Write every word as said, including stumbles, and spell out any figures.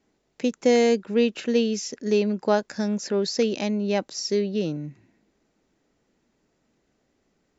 Peter Gilchrist Lim Guat Kheng Rosie and Yap Su Yin